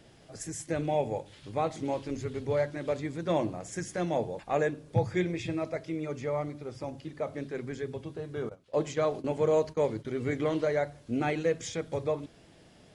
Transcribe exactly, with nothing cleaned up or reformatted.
Systemowo walczmy o tym, żeby była jak najbardziej wydolna, systemowo, ale pochylmy się nad takimi oddziałami, które są kilka pięter wyżej, bo tutaj byłem. Oddział noworodkowy, który wygląda jak najlepsze podobne.